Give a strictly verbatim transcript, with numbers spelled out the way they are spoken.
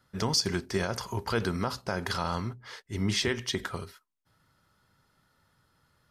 La danse et le théâtre auprès de Martha Graham et Michael Tchekhov.